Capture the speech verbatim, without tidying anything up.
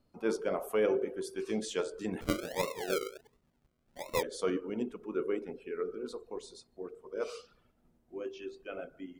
That's gonna fail because the things just didn't happen. Okay, so we need to put a weighting here. There is, of course, a support for that, which is gonna be